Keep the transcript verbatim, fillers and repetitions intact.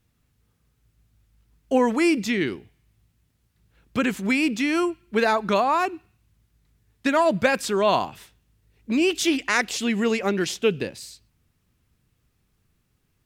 or we do. But if we do without God, then all bets are off. Nietzsche actually really understood this.